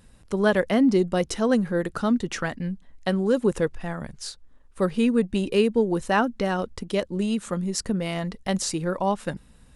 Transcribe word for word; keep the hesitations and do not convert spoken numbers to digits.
The letter ended by telling her to come to Trenton and live with her parents, for he would be able without doubt to get leave from his command and see her often.